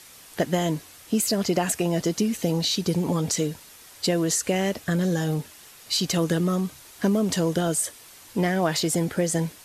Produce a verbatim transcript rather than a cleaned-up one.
But then he started asking her to do things she didn't want to. Jo was scared and alone. She told her mum. Her mum told us. Now Ash is in prison.